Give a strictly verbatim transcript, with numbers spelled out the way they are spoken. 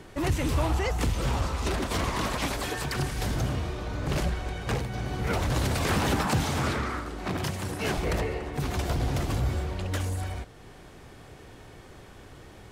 ¿Tienes entonces?